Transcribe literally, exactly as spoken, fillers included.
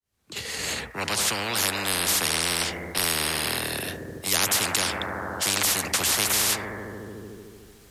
Robert Saul, han øh, sagde, øh, jeg tænker hele tiden på sex.